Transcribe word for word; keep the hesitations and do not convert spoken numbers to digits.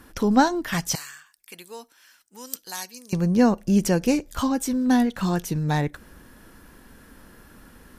도망가자. 그리고 문라비님은요, 이적의 거짓말 거짓말.